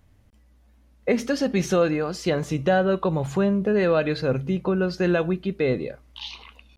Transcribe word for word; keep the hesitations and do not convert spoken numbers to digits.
Estos episodios se han citado como fuente de varios artículos de la Wikipedia.